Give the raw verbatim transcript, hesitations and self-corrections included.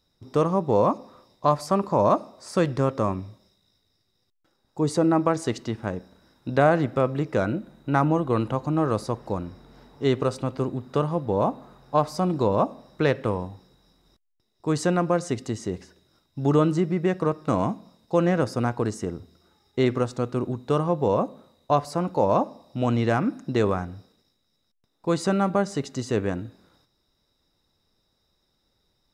উত্তৰ হ'ব অপশ্যন খ চৈধ্যতম question number sixty five the Republican নামৰ গ্ৰন্থখনৰ ৰচক কোন এই প্ৰশ্নটোৰ উত্তৰ হ'ব অপশ্যন গ Plato question number sixty six বুৰঞ্জী বিবেক ৰত্ন কোনে ৰচনা কৰিছিল এই প্ৰশ্নটোৰ উত্তৰ হ'ব অপশ্যন ক Maniram Dewan question number sixty seven